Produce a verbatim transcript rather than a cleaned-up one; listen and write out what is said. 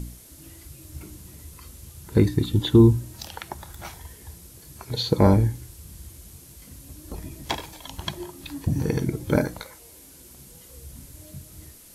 PlayStation two on the side and the back.